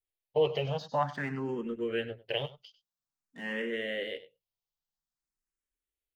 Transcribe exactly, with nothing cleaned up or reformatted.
Pô, teve uns cortes aí no, no governo Trump. É,